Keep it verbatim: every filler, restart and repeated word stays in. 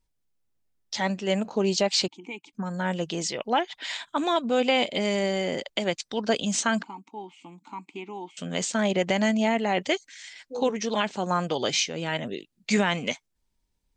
kendilerini koruyacak şekilde ekipmanlarla geziyorlar. Ama böyle e, evet burada insan kampı olsun, kamp yeri olsun vesaire denen yerlerde Hı. korucular falan dolaşıyor. Yani güvenli.